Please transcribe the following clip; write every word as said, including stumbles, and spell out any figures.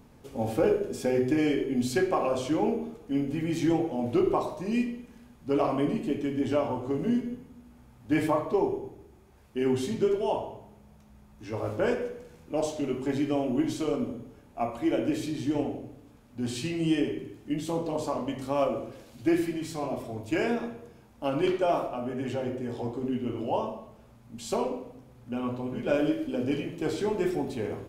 En fait, ça a été une séparation, une division en deux parties de l'Arménie qui était déjà reconnue de facto et aussi de droit. Je répète, lorsque le président Wilson a pris la décision de signer une sentence arbitrale définissant la frontière, un État avait déjà été reconnu de droit sans, bien entendu, la, la délimitation des frontières.